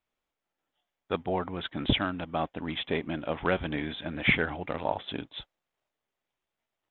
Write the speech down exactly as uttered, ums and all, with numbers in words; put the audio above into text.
The board was concerned about the restatement of revenues in the shareholder lawsuits.